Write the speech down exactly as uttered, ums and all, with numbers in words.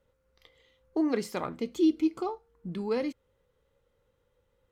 un ristorante tipico, due